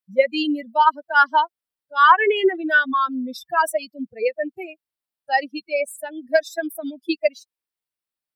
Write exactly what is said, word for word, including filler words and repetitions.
यदि निर्वाहकाः कारणेन विना मां निष्कासयितुं प्रयतन्ते तर्हि ते सङ्घर्षं सम्मुखीकरिष्यन्ति।